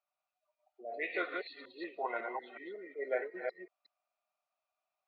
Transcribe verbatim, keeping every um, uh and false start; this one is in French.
La méthode utilisée pour la mesure est la déduction.